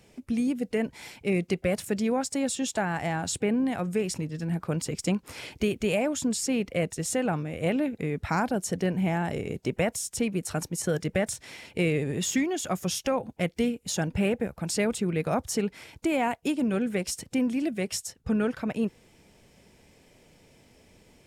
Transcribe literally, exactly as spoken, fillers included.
blive ved den øh, debat, for det er jo også det, jeg synes, der er spændende og væsentligt i den her kontekst. Ikke? Det, det er jo sådan set, at selvom alle øh, parter til den her øh, debat, tv-transmitterede debat, øh, synes at forstå, at det Søren Pape og konservative lægger op til, det er ikke nulvækst, det er en lille vækst på nul komma en